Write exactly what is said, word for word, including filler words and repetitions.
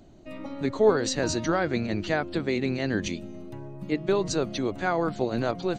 The chorus has a driving and captivating energy. It builds up to a powerful and uplifting